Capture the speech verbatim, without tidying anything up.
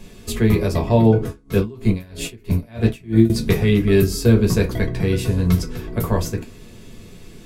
industry as a whole. They're looking at shifting attitudes, behaviours, service expectations across the